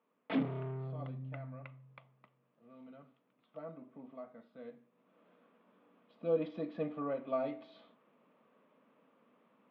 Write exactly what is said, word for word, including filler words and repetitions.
solid camera, aluminum. It's vandal proof, like I said. It's thirty-six infrared lights.